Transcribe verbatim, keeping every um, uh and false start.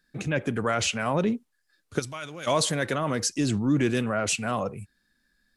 connected to rationality, because by the way, Austrian economics is rooted in rationality.